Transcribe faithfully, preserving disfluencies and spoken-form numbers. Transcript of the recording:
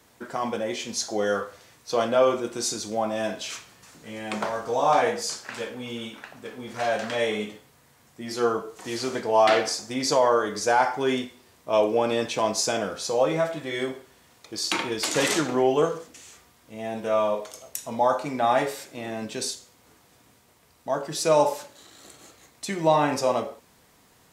combination square, so I know that this is one inch. And our glides that we that we've had made, these are these are the glides. These are exactly uh, one inch on center. So all you have to do is, is take your ruler and uh, a marking knife and just mark yourself two lines on a